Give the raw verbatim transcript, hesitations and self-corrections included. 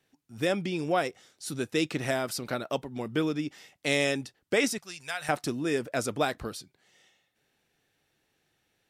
them being white so that they could have some kind of upward mobility and basically not have to live as a black person.